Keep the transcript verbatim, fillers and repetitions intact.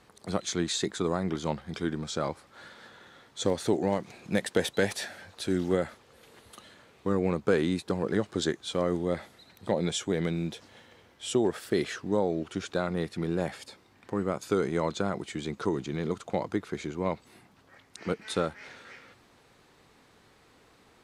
There's actually six other anglers on, including myself. So I thought, right, next best bet to uh, where I want to be is directly opposite. So uh, I got in the swim and saw a fish roll just down here to my left, probably about thirty yards out, which was encouraging. It looked quite a big fish as well. But uh,